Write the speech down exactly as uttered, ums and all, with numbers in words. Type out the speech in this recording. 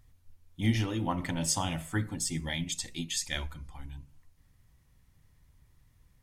Usually one can assign a frequency range to each scale component.